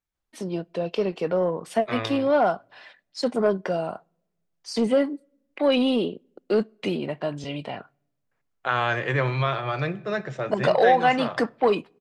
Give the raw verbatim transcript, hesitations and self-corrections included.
つによって分けるけど、最うん。近は、ちょっとなんか、自然っぽい、ウッディな感じみたいな。ああ、え、でもまあまあ、なんとなくさ、なんか全体オーガニックっのさ、ぽい